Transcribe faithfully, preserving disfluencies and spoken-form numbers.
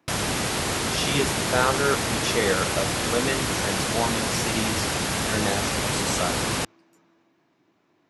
She is the founder and chair of Women Transforming Cities International Society.